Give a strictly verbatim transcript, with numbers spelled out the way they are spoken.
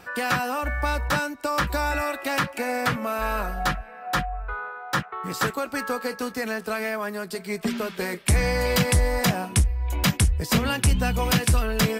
Bloqueador pa' tanto calor que quema. Ese cuerpito que tú tienes, el traje de baño chiquitito te queda. Esa blanquita con el sol